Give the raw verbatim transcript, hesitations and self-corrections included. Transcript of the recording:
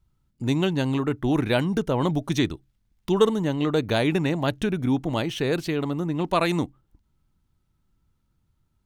നിങ്ങൾ ഞങ്ങളുടെ ടൂർ രണ്ട് തവണ ബുക്ക് ചെയ്തു, തുടർന്ന് ഞങ്ങളുടെ ഗൈഡിനെ മറ്റൊരു ഗ്രൂപ്പുമായി ഷെയർ ചെയ്യണമെന്ന് നിങ്ങൾ പറയുന്നു.